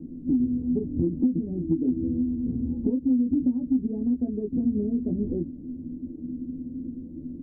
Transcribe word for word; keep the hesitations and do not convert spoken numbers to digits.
वो बिल्कुल भी नहीं की गई। कोर्ट ने ये भी कहा कि वियना कन्वेंशन में कहीं